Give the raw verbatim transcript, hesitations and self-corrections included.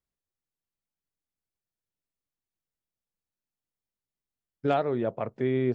Claro, y aparte